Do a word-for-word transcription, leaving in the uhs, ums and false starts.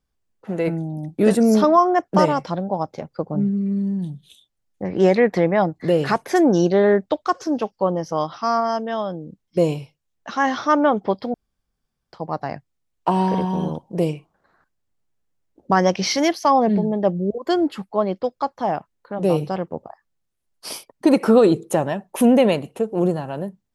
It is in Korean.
근데 음, 요즘, 상황에 따라 네. 다른 것 같아요, 그건. 음, 예를 들면, 네. 같은 일을 똑같은 조건에서 하면, 네. 하, 하면 보통 더 받아요. 아, 그리고, 네. 만약에 신입사원을 음, 뽑는데 모든 조건이 똑같아요. 그럼 네. 남자를 뽑아요. 근데 그거 있잖아요. 군대 메리트? 우리나라는?